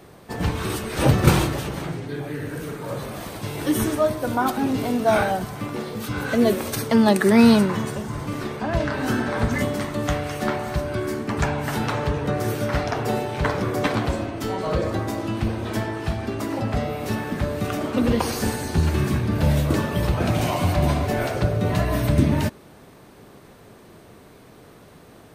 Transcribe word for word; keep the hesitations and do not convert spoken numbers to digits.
This is like the mountain in the in the in the green. Look at this.